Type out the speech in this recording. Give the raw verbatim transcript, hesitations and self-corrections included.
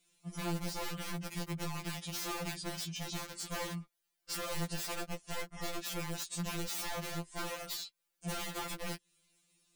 Without designing the capability to sell these messages on its own, so I had to set up a third-party service to do this for us. Now you got it.